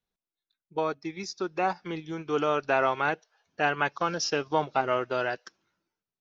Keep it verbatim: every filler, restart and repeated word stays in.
با دویست و ده میلیون دلار درآمد در مکان سوم قرار دارد.